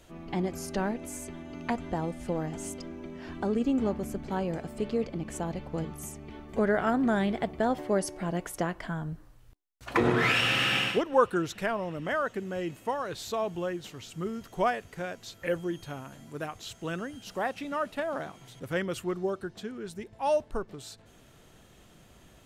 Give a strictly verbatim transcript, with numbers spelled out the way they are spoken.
And it starts at Bell Forest, a leading global supplier of figured and exotic woods. Order online at bell forest products dot com. Woodworkers count on American-made Forest saw blades for smooth, quiet cuts every time, without splintering, scratching, or tear-outs. The famous Woodworker two is the all-purpose